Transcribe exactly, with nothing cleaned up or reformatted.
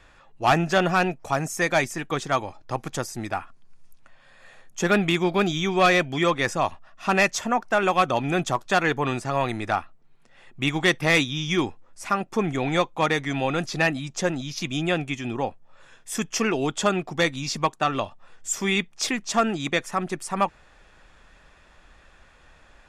완전한 관세가 있을 것이라고 덧붙였습니다. 최근 미국은 이유와의 무역에서 한 해 천억 달러가 넘는 적자를 보는 상황입니다. 미국의 대이유 상품 용역 거래 규모는 지난 이천이십이 년 기준으로 수출 오천구백이십억 달러, 수입 칠천이백삼십삼억